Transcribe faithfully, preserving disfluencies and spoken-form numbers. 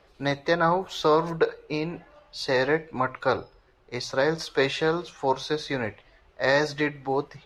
Netanyahu served in Sayeret Matkal, Israel's Special Forces unit, as did both